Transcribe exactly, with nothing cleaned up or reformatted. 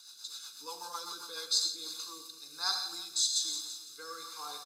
lower eyelid bags to be improved, and that leads to very high